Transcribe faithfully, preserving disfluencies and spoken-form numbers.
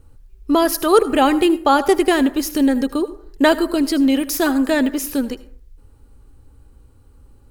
మా store branding పాతదిగా అనిపిస్తున్నందుకు నాకు కొంచెం నిరుత్సాహంగా అనిపిస్తుంది.